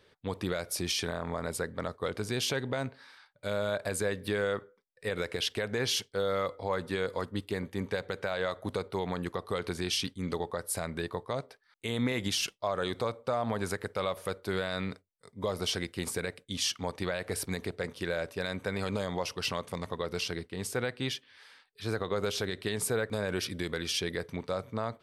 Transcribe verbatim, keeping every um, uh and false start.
motiváció is jelen van ezekben a költözésekben. Ez egy érdekes kérdés, hogy, hogy miként interpretálja a kutató mondjuk a költözési indokokat, szándékokat. Én mégis arra jutottam, hogy ezeket alapvetően gazdasági kényszerek is motiválják, ezt mindenképpen ki lehet jelenteni, hogy nagyon vaskosan ott vannak a gazdasági kényszerek is, és ezek a gazdasági kényszerek nagyon erős időbeliséget mutatnak,